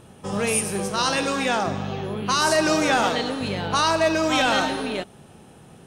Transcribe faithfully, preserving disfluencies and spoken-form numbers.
Praises. Hallelujah. Hallelujah. Hallelujah. Hallelujah.